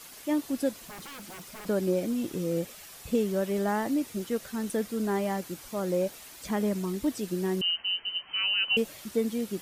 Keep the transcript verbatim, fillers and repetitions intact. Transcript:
yang ku zhe do ne ni e pe yo re la ni tin ju kan zhe du na ya gi to le cha le mang bu ji gi na真句